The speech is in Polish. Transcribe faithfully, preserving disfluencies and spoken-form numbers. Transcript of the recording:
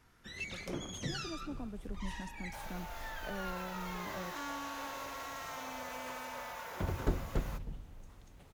Natomiast mogą być również następstwem